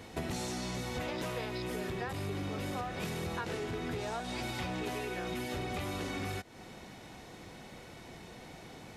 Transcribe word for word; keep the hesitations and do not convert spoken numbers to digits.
Este es el gas sin fosfori amb el nucleòsid citidina.